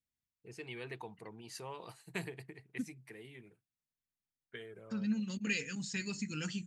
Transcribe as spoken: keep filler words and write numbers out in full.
Ese nivel de compromiso es increíble. Esto Pero tiene un nombre, es un sesgo psicológico.